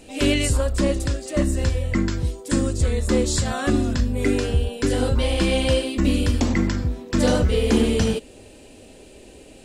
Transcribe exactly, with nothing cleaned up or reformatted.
ili zote tucheze, tuchezeshane. Do baby, do baby.